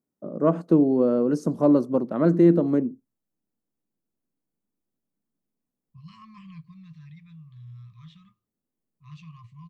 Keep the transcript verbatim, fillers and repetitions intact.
رحت و... ولسه مخلص برضه. عملت ايه؟ طمني. والله يا عم احنا كنا تقريبا آه، عشرة عشر أفراد.